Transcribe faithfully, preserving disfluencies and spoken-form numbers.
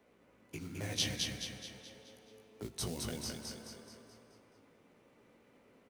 Imagine the torment